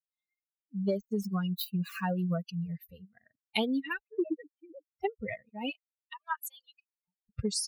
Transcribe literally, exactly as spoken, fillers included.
this is going to highly work in your favor. And you have to remember too, it's temporary, right? I'm not saying you can pursue